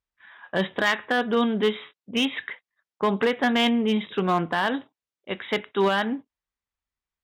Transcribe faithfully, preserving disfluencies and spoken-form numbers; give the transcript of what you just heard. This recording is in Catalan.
Es tracta d'un disc completament instrumental, exceptuant